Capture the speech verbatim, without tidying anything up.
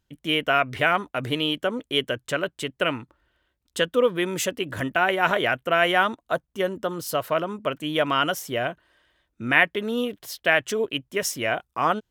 इत्येताभ्याम् अभिनीतम् एतत् चलच्चित्रं चतुर्विंशतिघण्टायाः यात्रायाम् अत्यन्तं सफलं प्रतीयमानस्य म्याटिनीस्टाच्यु इत्यस्य आन्